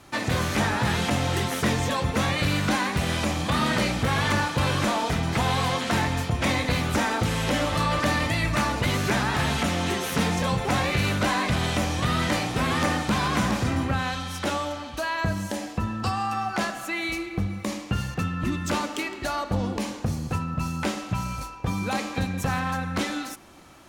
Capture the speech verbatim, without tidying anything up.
Like the time